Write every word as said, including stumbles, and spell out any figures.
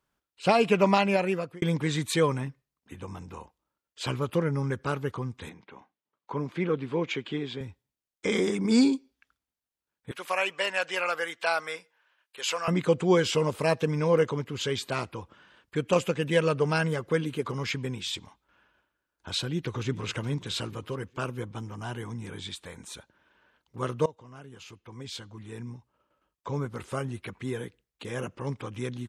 Sai che domani arriva qui l'Inquisizione? Gli domandò. Salvatore non ne parve contento. Con un filo di voce chiese: E mi? E tu farai bene a dire la verità a me, che sono amico tuo e sono frate minore come tu sei stato, piuttosto che dirla domani a quelli che conosci benissimo. Assalito così bruscamente, Salvatore parve abbandonare ogni resistenza. Guardò con aria sottomessa Guglielmo, come per fargli capire che era pronto a dirgli